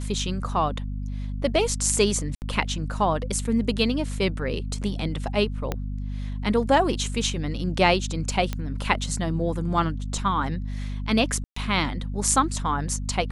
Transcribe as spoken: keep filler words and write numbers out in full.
fishing cod. The best season for catching cod is from the beginning of February to the end of April. And although each fisherman engaged in taking them catches no more than one at a time, an expert hand will sometimes take